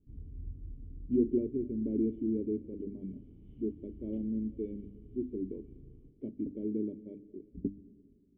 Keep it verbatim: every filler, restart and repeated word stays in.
Dio clases en varias ciudades alemanas, destacadamente en Düsseldorf, capital de las artes.